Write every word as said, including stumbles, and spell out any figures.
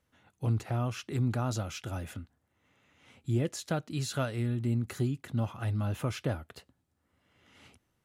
und herrscht im Gazastreifen. Jetzt hat Israel den Krieg noch einmal verstärkt.